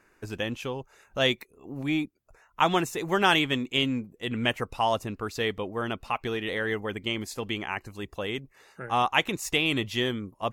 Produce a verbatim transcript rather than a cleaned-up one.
residential. Like we, I want to say we're not even in in a metropolitan per se, but we're in a populated area where the game is still being actively played. Right. Uh, I can stay in a gym up